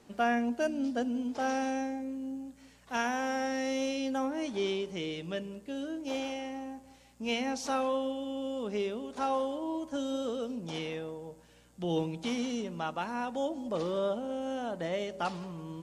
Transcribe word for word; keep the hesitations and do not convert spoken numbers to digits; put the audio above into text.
Tang tinh tinh tang, ai nói gì thì mình cứ nghe, nghe sâu hiểu thấu thương nhiều. Buồn chi mà ba bốn bữa để tâm